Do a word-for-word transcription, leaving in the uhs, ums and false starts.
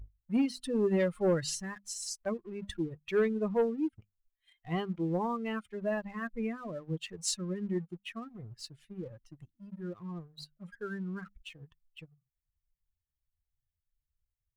These two therefore sat stoutly to it during the whole evening, and long after that happy hour which had surrendered the charming Sophia to the eager arms of her enraptured John.